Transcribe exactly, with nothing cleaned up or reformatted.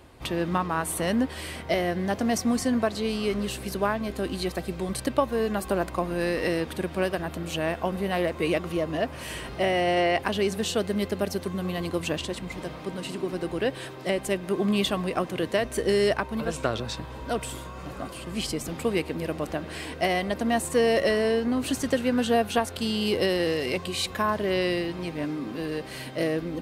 czy mama, syn. Natomiast mój syn bardziej niż wizualnie to idzie w taki bunt typowy nastolatkowy, który polega na tym, że on wie najlepiej, jak wiemy, a że jest wyższy ode mnie, to bardzo trudno mi na niego wrzeszczeć, muszę tak podnosić głowę do góry, co jakby umniejsza mój autorytet. A ponieważ... Ale zdarza się. No, no, oczywiście, jestem człowiekiem, nie robotem. Natomiast no, wszyscy też wiemy, że wrzaski, jakieś kary, nie wiem,